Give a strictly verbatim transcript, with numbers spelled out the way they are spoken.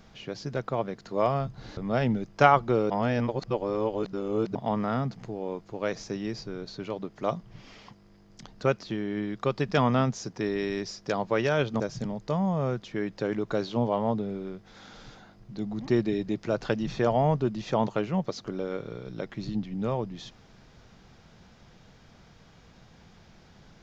Je suis assez d'accord avec toi. Moi, il me targue en en Inde pour, pour essayer ce, ce genre de plat. Toi, tu, quand tu étais en Inde, c'était, c'était un voyage, donc assez longtemps. euh, Tu as eu, t'as eu l'occasion vraiment de, de goûter des, des plats très différents de différentes régions, parce que le- la cuisine du Nord ou du Sud.